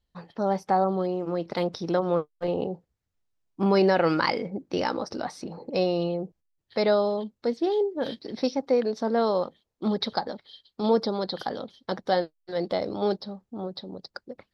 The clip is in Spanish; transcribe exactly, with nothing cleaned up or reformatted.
Todo ha estado muy, muy tranquilo, muy, muy, muy normal, digámoslo así. Eh, pero, pues bien, fíjate, solo mucho calor, mucho, mucho calor. Actualmente hay mucho, mucho, mucho calor.